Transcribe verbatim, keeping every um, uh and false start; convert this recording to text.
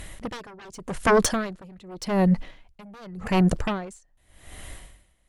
The beggar waited the full time for him to return, and then claimed the prize.